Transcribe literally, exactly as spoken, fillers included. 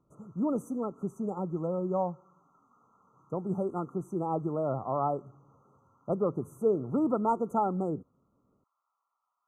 You want to sing like Christina Aguilera, y'all? Don't be hating on Christina Aguilera, all right? That girl could sing. Reba McEntire, maybe.